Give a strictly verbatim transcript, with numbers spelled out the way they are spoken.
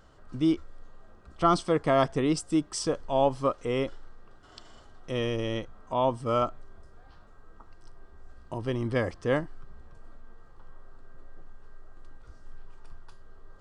the transfer characteristics of a uh, of uh, of an inverter